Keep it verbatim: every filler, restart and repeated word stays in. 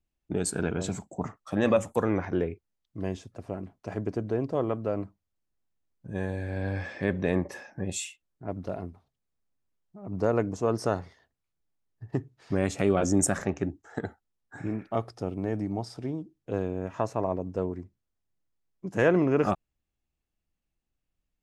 نسأل يا باشا في الكورة، خلينا بقى في الكورة المحلية. ماشي اتفقنا. تحب تبدأ انت ولا أبدأ انا؟ آه ابدأ أنت. ماشي. أبدأ انا. أبدأ لك بسؤال سهل. ماشي، أيوة عايزين نسخن كده. مين اكتر نادي مصري آه، حصل على الدوري؟ متهيألي من غير اخت... اه